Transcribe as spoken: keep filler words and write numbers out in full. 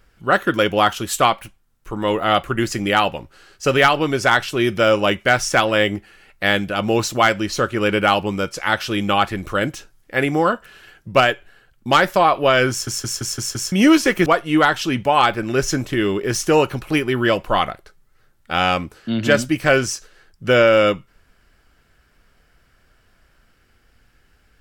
record label actually stopped promote uh, producing the album. So the album is actually the like best-selling and uh, most widely circulated album that's actually not in print anymore. But my thought was, music is what you actually bought and listened to is still a completely real product. Um, mm-hmm. Just because the